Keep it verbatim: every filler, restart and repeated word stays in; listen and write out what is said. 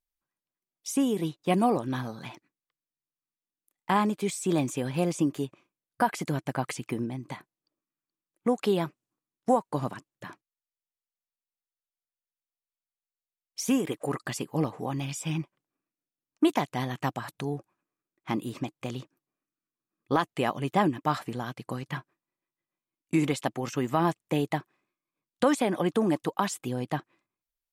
Siiri ja Nolonalle. Äänitys Silensio Helsinki kaksituhattakaksikymmentä. Lukija Vuokko Hovatta. Siiri kurkkasi olohuoneeseen. Mitä täällä tapahtuu? Hän ihmetteli. Lattia oli täynnä pahvilaatikoita. Yhdestä pursui vaatteita, toiseen oli tungettu astioita